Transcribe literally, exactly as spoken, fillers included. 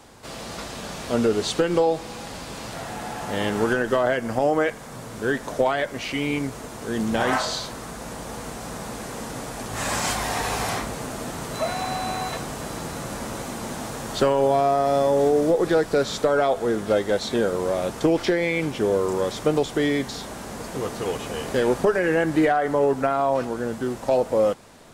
under the spindle, and we're going to go ahead and home it. Very quiet machine, very nice. So uh, what would you like to start out with, I guess, here? Uh, tool change or uh, spindle speeds? Let's do a tool change. Okay, we're putting it in M D I mode now, and we're going to do call up a